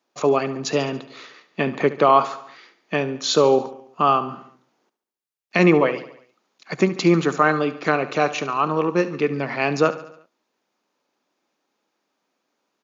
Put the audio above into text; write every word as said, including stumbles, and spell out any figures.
a lineman's hand and picked off. And so um, anyway, I think teams are finally kind of catching on a little bit and getting their hands up.